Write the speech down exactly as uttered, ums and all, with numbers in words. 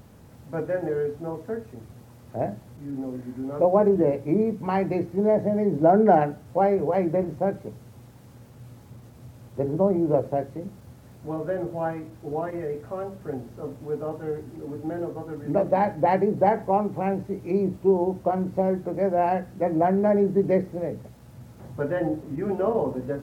But then there is no searching. Huh? You know, you do not. So what is it? If my destination is London, why why there is searching? There is no use of searching. Well, then why why a conference of, with other with men of other religions? No, that that is that conference is to consult together that London is the destination. But then you know the